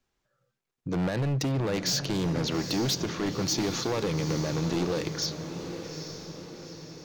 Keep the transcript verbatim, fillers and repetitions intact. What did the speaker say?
The Menindee Lake scheme has reduced the frequency of flooding in the Menindee Lakes.